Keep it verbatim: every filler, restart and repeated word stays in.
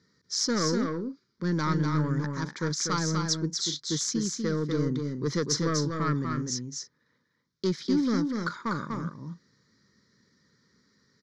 So, so went on Nora after a silence which the sea filled in with its low harmonies, if you love Carl,